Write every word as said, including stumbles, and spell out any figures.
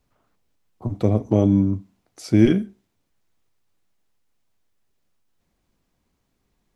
Und dann hat man C.